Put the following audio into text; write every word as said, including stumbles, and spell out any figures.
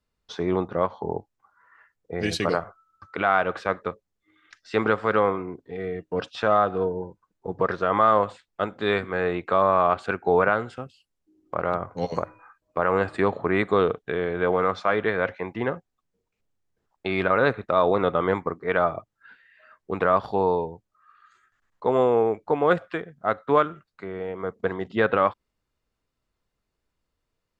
conseguir un trabajo eh, Físico. para... Claro, exacto. Siempre fueron eh, por chat o, o por llamados. Antes me dedicaba a hacer cobranzas para, Oh, para, para un estudio jurídico de, de Buenos Aires, de Argentina. Y la verdad es que estaba bueno también porque era un trabajo como, como este, actual, que me permitía trabajar